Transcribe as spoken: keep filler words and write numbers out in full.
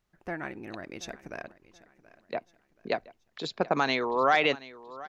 They're not even going to write me a check for that. Yep. Yep. Just put the money right in.